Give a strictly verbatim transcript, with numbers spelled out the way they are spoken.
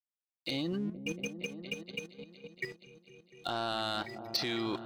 in uh to